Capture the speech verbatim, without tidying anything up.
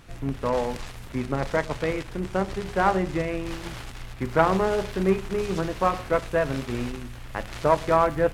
And so she's my freckle-faced consumptive Sally Jane. She promised to meet me when the clock struck seventeen at the stockyard just